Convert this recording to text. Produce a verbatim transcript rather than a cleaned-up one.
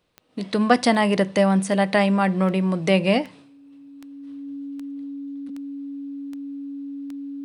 ಇದು ತುಂಬ ಚೆನ್ನಾಗಿರುತ್ತೆ, ಒಂದ್ಸಲ ಟ್ರೈ ಮಾಡಿ ನೋಡಿ ಮುದ್ದೆಗೆ.